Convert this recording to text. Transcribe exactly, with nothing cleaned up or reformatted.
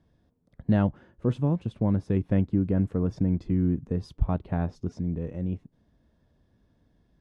Now, first of all, just want to say thank you again for listening to this podcast, listening to any